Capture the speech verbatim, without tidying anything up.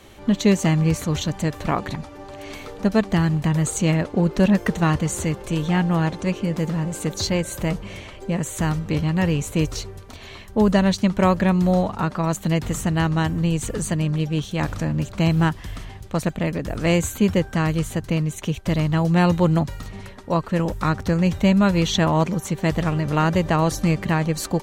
na čijoj zemlji slušate program. Dobar dan, danas je utorak, dvadeseti januar dve hiljade dvadeset šeste. Ja sam Biljana Ristić. U današnjem programu, ako ostanete sa nama, niz zanimljivih i aktualnih tema, posle pregleda vesti, detalji sa teniskih terena u Melbourneu. U okviru aktualnih tema više o odluci federalne vlade da osnuje kraljevsku